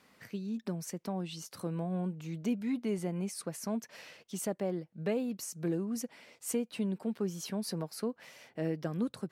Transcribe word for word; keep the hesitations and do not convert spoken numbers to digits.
pris dans cet enregistrement du début des années soixante qui s'appelle Babes Blues. C'est une composition, ce morceau, euh, d'un autre